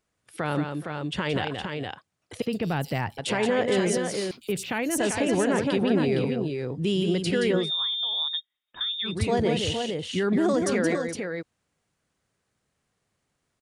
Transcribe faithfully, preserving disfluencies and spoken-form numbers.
from, from, from China. China. China. Think about that. China, China is, is, if China says, hey, we're not giving you, you the materials to replenish, replenish your military. military